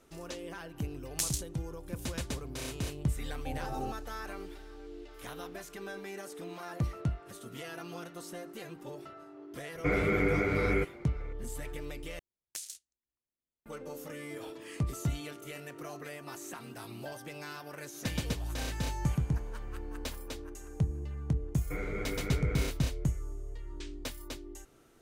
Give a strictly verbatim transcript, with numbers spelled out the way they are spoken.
Muere alguien, lo más seguro que fue por mí. Si la mirada mataran, cada vez que me miras con mal, estuviera muerto hace tiempo, pero normal. Desde que me quiere cuerpo frío, y si él tiene problemas andamos bien aborrecidos.